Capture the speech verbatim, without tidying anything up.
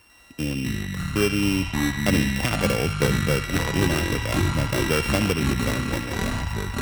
in pretty, I mean, capitals, but, but you know, you're not with that. Like, there's somebody you don't want to laugh with.